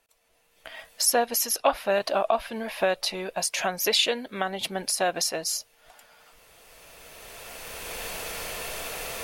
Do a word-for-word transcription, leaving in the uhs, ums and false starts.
Services offered are often referred to as transition management services.